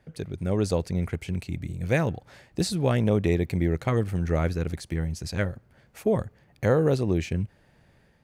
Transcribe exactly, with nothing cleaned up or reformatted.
with no resulting encryption key being available. This is why no data can be recovered from drives that have experienced this error. four. Error resolution